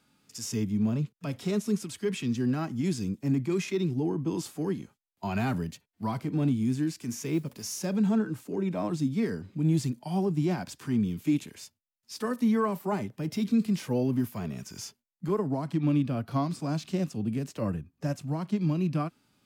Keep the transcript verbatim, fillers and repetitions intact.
To save you money by canceling subscriptions you're not using and negotiating lower bills for you. On average, Rocket Money users can save up to seven hundred forty dollars a year when using all of the app's premium features. Start the year off right by taking control of your finances. Go to rocket money dot com slash cancel to get started. That's rocket money dot com.